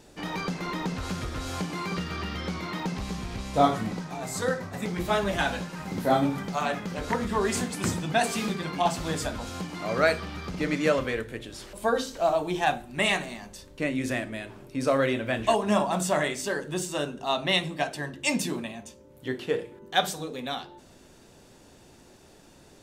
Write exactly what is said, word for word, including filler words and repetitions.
Talk to me. Uh, sir, I think we finally have it. You found him? Uh, according to our research, this is the best team we could have possibly assembled. All right. Give me the elevator pitches. First, uh, we have Man-Ant. Can't use Ant-Man. He's already an Avenger. Oh, no, I'm sorry, sir. This is a, a man who got turned into an ant. You're kidding. Absolutely not.